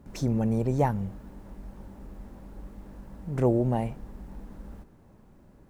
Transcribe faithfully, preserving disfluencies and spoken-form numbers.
พิมพ์วันนี้หรือยังรู้ไหม